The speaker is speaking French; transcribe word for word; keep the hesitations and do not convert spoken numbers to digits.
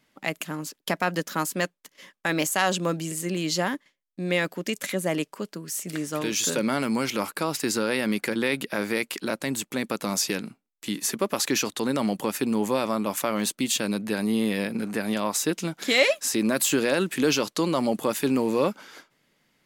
être trans- capable de transmettre un message, mobiliser les gens, mais un côté très à l'écoute aussi des autres. Là, justement, là, moi, je leur casse les oreilles à mes collègues avec l'atteinte du plein potentiel. Puis c'est pas parce que je suis retourné dans mon profil Nova avant de leur faire un speech à notre dernier, euh, notre dernier hors-site. Là. Okay. C'est naturel. Puis là, je retourne dans mon profil Nova